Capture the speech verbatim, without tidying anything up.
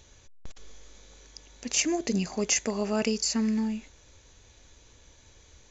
почему ты не хочешь поговорить со мной